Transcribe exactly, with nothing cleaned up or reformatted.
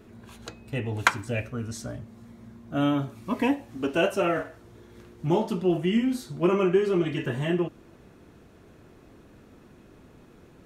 Cable looks exactly the same. Uh, okay, but that's our multiple views. What I'm going to do is I'm going to get the handle